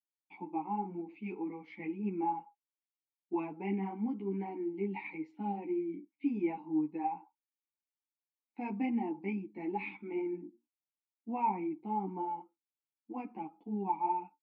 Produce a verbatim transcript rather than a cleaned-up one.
حبعام في أورشليم، وبنى مدنا للحصار في يهوذا، فبنى بيت لحم وعظام وتقوع